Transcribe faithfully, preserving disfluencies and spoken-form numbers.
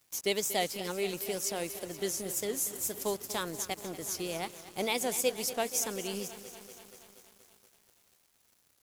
It's devastating. I really feel sorry for the businesses. It's the fourth time it's happened this year. And as I said, we spoke to somebody who's